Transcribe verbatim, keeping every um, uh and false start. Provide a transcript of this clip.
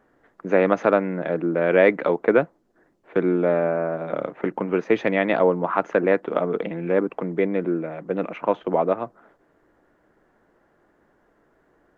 زي مثلا الراج او كده في ال في الكونفرسيشن يعني، او المحادثه اللي هي بتبقى يعني اللي هي بتكون بين ال بين الاشخاص وبعضها.